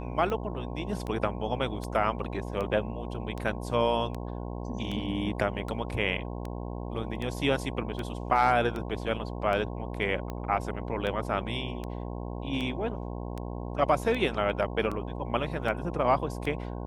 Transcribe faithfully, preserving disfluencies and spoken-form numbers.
malo con los niños porque tampoco me gustaban porque se volvían mucho, muy cansón y también como que los niños iban sin permiso de sus padres, después iban los padres como que a hacerme problemas a mí y bueno, la pasé bien la verdad, pero lo único malo en general de ese trabajo es que